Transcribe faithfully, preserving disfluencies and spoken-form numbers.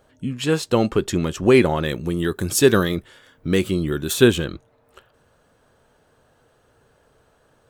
You just don't put too much weight on it when you're considering making your decision.